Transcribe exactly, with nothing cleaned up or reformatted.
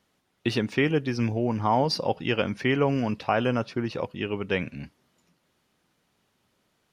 Ich empfehle diesem Hohen Haus auch Ihre Empfehlungen und teile natürlich auch Ihre Bedenken.